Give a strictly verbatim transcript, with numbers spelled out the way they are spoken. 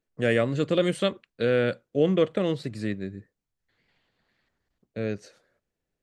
Ya yanlış hatırlamıyorsam e, on dörtten on sekize dedi. Evet.